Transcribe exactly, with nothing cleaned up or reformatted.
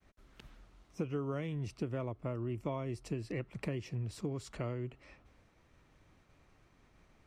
The deranged developer revised his application source code